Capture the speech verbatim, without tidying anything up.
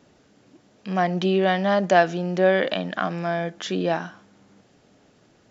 Mandirana Davinder and Amartya